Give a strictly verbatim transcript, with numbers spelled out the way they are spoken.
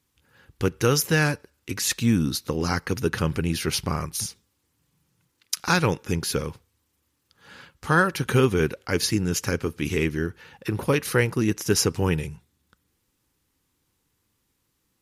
But does that excuse the lack of the company's response? I don't think so. Prior to COVID, I've seen this type of behavior, and quite frankly, it's disappointing.